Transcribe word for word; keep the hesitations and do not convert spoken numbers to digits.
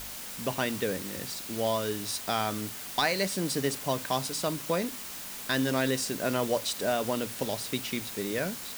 behind doing this was um, I listened to this podcast at some point, and then I listened and I watched uh, one of Philosophy Tube's videos,